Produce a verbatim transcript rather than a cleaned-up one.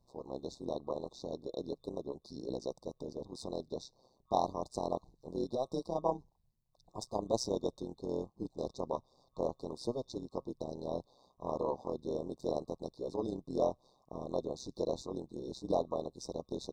Forma egyes világbajnokság egyébként nagyon kiélezett kétezer-huszonegyes párharcának végjátékában. Aztán beszélgetünk Hüttner Csaba kajakkenu szövetségi kapitánnyal arról, hogy mit jelentett neki az olimpia, a nagyon sikeres olimpiai és világbajnoki szereplése